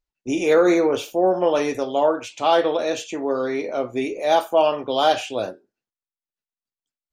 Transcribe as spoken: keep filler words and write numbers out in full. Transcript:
The area was formerly the large tidal estuary of the Afon Glaslyn.